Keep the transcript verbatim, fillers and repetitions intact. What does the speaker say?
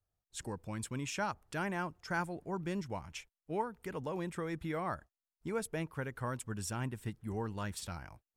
Score points when you shop, dine out, travel, or binge watch. Or get a low intro A P R. U S Bank credit cards were designed to fit your lifestyle.